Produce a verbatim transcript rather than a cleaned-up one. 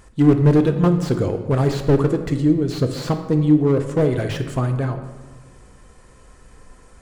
You admitted it months ago, when I spoke of it to you as of something you were afraid I should find out.